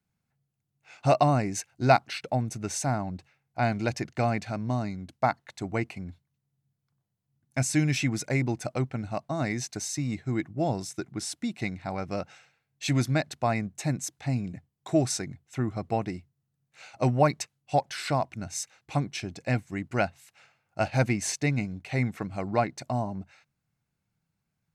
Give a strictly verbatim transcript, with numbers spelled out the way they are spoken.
Her eyes latched onto the sound and let it guide her mind back to waking. As soon as she was able to open her eyes to see who it was that was speaking, however, she was met by intense pain coursing through her body. A white, hot sharpness punctured every breath. A heavy stinging came from her right arm,